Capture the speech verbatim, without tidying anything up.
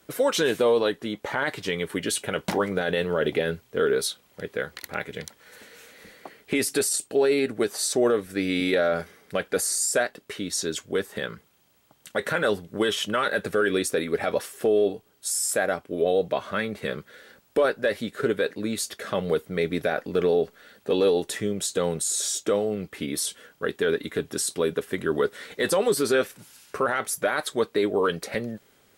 Fortunate though, like the packaging, if we just kind of bring that in right again, there it is, right there, packaging. He's displayed with sort of the, uh, like the set pieces with him. I kind of wish, not at the very least, that he would have a full setup wall behind him, but that he could have at least come with maybe that little, the little tombstone stone piece right there that you could display the figure with. It's almost as if perhaps that's what they were intending.